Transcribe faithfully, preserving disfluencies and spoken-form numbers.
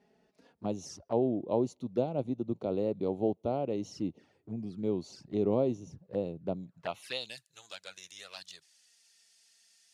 Mas ao, ao estudar a vida do Caleb, ao voltar a esse, um dos meus heróis é, da, da fé, né? Não da galeria lá de